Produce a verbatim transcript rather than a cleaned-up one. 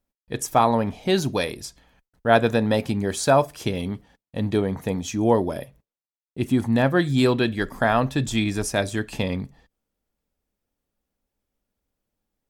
It's following his ways, rather than making yourself king and doing things your way. If you've never yielded your crown to Jesus as your king,